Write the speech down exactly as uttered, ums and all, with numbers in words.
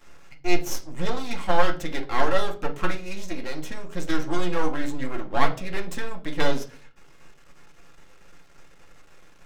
It's really hard to get out of, but pretty easy to get into, because there's really no reason you would want to get into, because